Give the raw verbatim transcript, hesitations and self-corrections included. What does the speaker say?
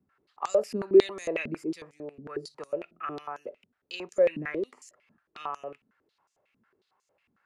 Also, bear in mind that this interview was done on April ninth, um,